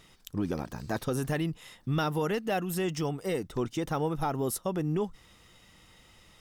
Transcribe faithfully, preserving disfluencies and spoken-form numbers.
روی آوردند. در تازه ترین موارد در روز جمعه ترکیه تمام پروازها به نه